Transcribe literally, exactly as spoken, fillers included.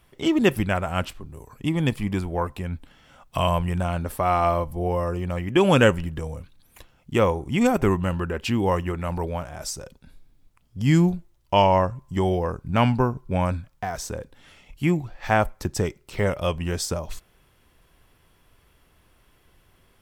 even if you're not an entrepreneur, even if you're just working um, your nine to five or, you know, you're doing whatever you're doing, yo, you have to remember that you are your number one asset. You are your number one asset. You have to take care of yourself.